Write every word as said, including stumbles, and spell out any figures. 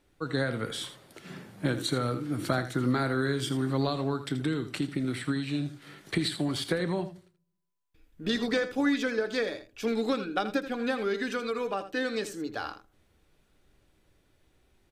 Work ahead of us. It's, uh, the fact of the matter is that we have a lot of work to do, keeping this region peaceful and stable. 미국의 포위 전략에 중국은 남태평양 외교전으로 맞대응했습니다.